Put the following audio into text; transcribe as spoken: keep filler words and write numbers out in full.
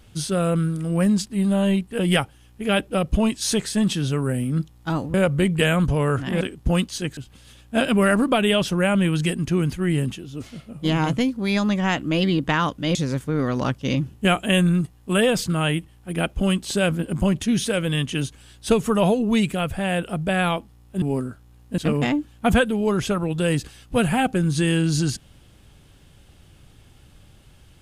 Um, Wednesday night, uh, yeah, we got uh, zero point six inches of rain. Oh. Yeah, big downpour, nice. zero point six. Uh, where everybody else around me was getting two and three inches. Of, uh, yeah, I think we only got maybe about inches if we were lucky. Yeah, and last night I got zero point seven, zero point two seven inches. So for the whole week I've had about water. And so okay. I've had the water several days. What happens is, is